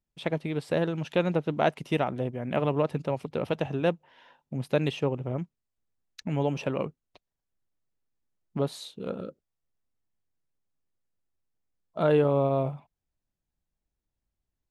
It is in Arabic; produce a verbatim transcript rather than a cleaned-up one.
مش حاجه بتيجي بالسهل. المشكله ان انت بتبقى قاعد كتير على اللاب، يعني اغلب الوقت انت المفروض تبقى فاتح اللاب ومستني الشغل، فاهم؟ الموضوع مش حلو قوي. بس آه، ايوه.